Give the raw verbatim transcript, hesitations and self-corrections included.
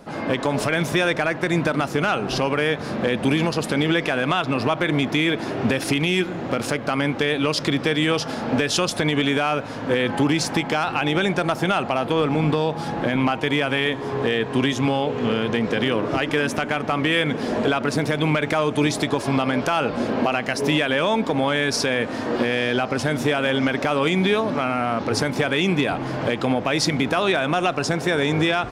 Eh, conferencia de carácter internacional sobre eh, turismo sostenible, que además nos va a permitir definir perfectamente los criterios de sostenibilidad eh, turística a nivel internacional para todo el mundo en materia de eh, turismo eh, de interior. Hay que destacar también la presencia de un mercado turístico fundamental para Castilla y León, como es eh, eh, la presencia del mercado indio, la presencia de India eh, como país invitado y además la presencia de India